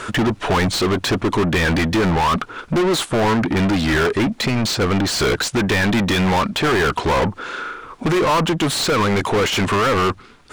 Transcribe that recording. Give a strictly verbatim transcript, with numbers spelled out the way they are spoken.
to the points of a typical Dandy Dinmont, there was formed in the year eighteen seventy-six the Dandy Dinmont Terrier Club, with the object of settling the question forever,